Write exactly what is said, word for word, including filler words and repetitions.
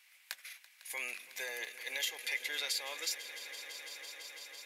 From the initial pictures I saw of this,